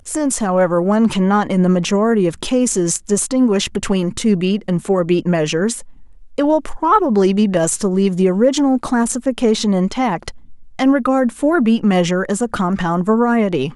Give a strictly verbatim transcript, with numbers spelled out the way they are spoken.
Since, however, one cannot in the majority of cases distinguish between two-beat and four-beat measures, it will probably be best to leave the original classification intact and regard four-beat measure as a compound variety.